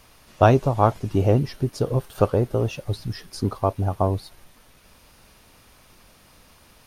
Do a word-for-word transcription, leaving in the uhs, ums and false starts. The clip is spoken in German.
Weiter ragte die Helmspitze oft verräterisch aus dem Schützengraben heraus.